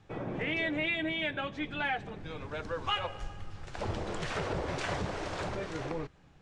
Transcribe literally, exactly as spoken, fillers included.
Hen, hen, hen. Don't shoot the last one. Doing the Red River Shuffle.